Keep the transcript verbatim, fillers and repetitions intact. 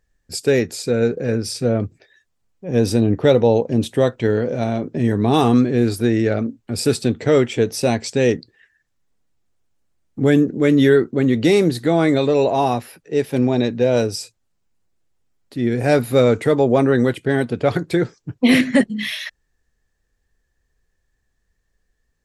States uh, as uh, as an incredible instructor. Uh, your mom is the um, assistant coach at Sac State. When when you're when your game's going a little off, if and when it does, do you have uh, trouble wondering which parent to talk to?